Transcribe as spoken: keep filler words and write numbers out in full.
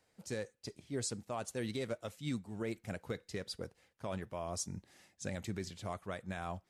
to, to hear some thoughts there. You gave a, a few great kind of quick tips with calling your boss and saying, I'm too busy to talk right now.